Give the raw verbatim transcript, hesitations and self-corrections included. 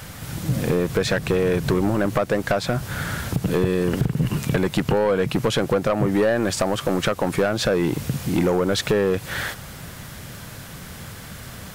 Eh, pese a que tuvimos un empate en casa, eh, el equipo, el equipo se encuentra muy bien, estamos con mucha confianza y, y lo bueno es que